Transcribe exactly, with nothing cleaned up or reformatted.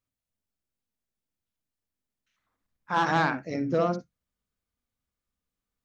Ajá, entonces,